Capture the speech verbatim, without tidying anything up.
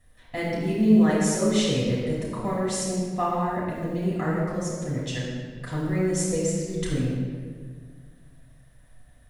and evening light so shaded that the corners seem far and the many articles of furniture cumbering the spaces between